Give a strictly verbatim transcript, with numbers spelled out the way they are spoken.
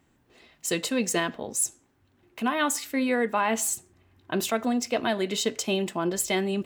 So two examples. Can I ask for your advice? I'm struggling to get my leadership team to understand the